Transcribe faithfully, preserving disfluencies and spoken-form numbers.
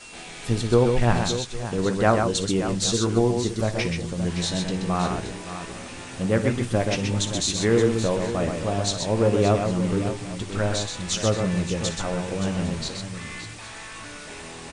Physical past, there would doubtless be a considerable defection from the dissenting body, and every defection must be severely felt by a class already outnumbered, depressed, and struggling against powerful enemies.